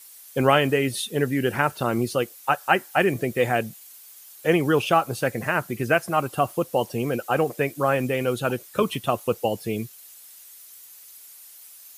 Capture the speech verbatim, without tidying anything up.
And Ryan Day's interviewed at halftime. He's like, I, I, I didn't think they had any real shot in the second half because that's not a tough football team. And I don't think Ryan Day knows how to coach a tough football team.